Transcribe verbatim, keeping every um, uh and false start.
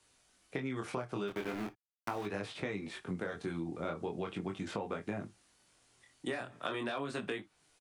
Can you reflect a little bit on how it has changed compared to uh, what, what you what you saw back then? Yeah, I mean, that was a big